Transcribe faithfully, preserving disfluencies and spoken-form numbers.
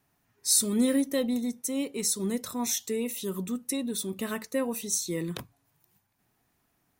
Son irritabilité et son étrangeté firent douter de son caractère officiel.